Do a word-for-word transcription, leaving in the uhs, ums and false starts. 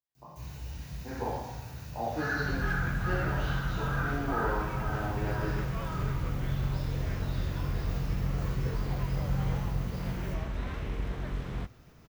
Mais bon, en fait, c'est très bon, surtout euh, quand on regarde les